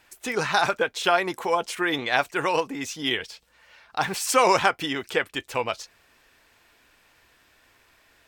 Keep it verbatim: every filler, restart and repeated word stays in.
still have that shiny quartz ring after all these years. I'm so happy you kept it, Thomas.